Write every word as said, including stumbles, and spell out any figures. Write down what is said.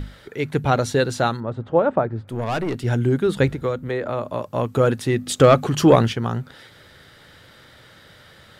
ægtepar, der ser det sammen, og så tror jeg faktisk, du har ret i, at de har lykkedes rigtig godt med at, at, at gøre det til et større kulturarrangement.